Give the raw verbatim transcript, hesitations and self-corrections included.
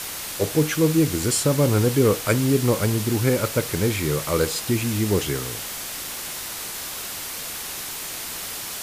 Opočlověk ze savan nebyl ani jedno, ani druhé a tak nežil, ale stěží živořil.